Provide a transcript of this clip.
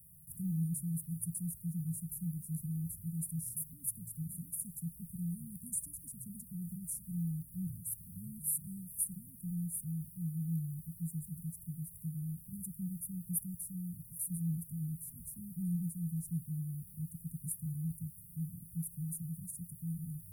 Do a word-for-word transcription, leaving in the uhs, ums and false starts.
Nasze inspekcje ciężko, żeby się przebić, jeżeli na przykład jesteś z Polski, czy tam z Rosji, czy Ukrainy, to jest ciężko się przebić, aby grać rolę angielską. Więc w serialu T B S ja miałam okazję zagrać kogoś, kto był bardzo kompleksową postacią w sezonie szczególnie trzecim. Nie chodziło właśnie o tylko taki stereotyp polskiej osobowości, tylko jednak